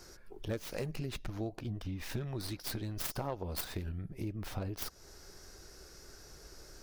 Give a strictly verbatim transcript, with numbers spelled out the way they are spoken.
Letztendlich bewog ihn die Filmmusik zu den Star-Wars-Filmen ebenfalls